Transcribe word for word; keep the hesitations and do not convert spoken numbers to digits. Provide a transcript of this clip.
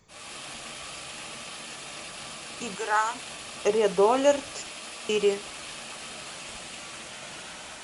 игра редолерт четыре